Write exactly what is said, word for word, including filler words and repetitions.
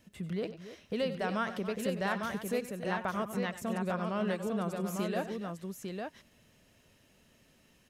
public. Et là, évidemment, Québec solidaire critique l'apparente inaction du gouvernement Legault dans ce dossier-là.